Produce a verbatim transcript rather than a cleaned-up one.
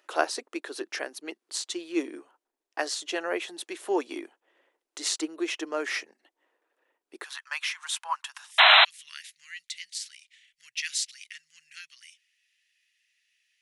Classic because it transmits to you, as to generations before you, distinguished emotion, because it makes you respond to the thrill of life more intensely, more justly, and more nobly.